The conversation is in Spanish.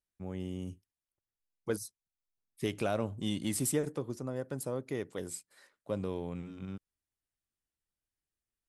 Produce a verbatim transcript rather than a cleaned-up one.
muy, pues sí, claro. Y, y sí es cierto, justo no había pensado que pues cuando un